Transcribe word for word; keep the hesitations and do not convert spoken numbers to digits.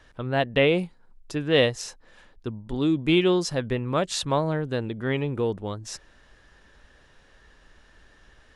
From that day to this, the blue beetles have been much smaller than the green and gold ones.